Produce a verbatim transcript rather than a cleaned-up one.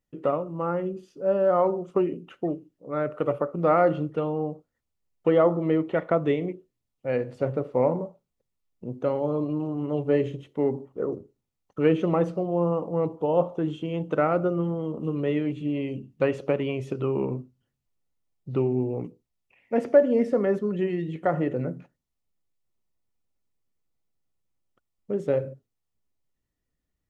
e tal, mas é algo foi, tipo, na época da faculdade, então foi algo meio que acadêmico, é, de certa forma. Então eu não, não vejo, tipo, eu vejo mais como uma, uma porta de entrada no, no meio de, da experiência do, do, da experiência mesmo de, de carreira, né? Pois é.